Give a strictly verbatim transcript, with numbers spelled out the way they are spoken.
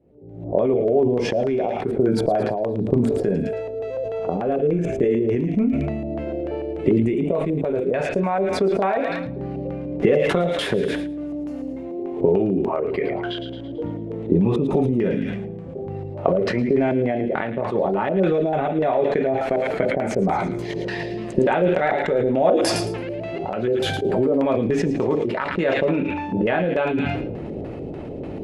Oloroso Sherry abgefüllt zweitausendfünfzehn. Allerdings der hier hinten, den sehe ich auf jeden Fall das erste Mal zur Zeit, der ist First Fit. Oh, habe ich gedacht. Den muss ich probieren. Aber ich trinke den dann ja nicht einfach so alleine, sondern habe mir ausgedacht, was, was kannst du machen. Das sind alle drei aktuelle Malts. Also jetzt ruder noch mal so ein bisschen zurück. Ich achte ja schon gerne dann